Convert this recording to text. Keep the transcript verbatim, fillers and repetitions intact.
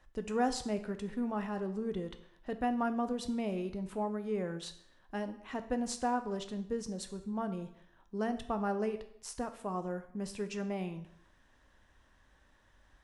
The dressmaker to whom I had alluded had been my mother's maid in former years, and had been established in business with money lent by my late stepfather, Mister Germain.